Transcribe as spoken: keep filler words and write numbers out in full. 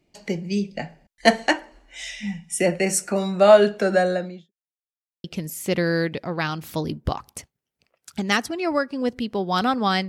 vita. Siete sconvolto dalla misura. Considered around fully booked. And that's when you're working with people one-on-one